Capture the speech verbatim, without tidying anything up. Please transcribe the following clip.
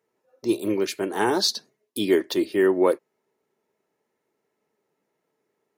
the Englishman asked, eager to hear what